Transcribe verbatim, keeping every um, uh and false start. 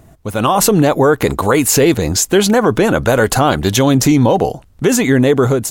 With an awesome network and great savings, there's never been a better time to join T-Mobile. Visit your neighborhood's